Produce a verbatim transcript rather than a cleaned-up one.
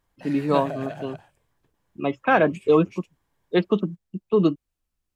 religiosos, assim. Mas, cara, eu escuto, eu escuto de tudo.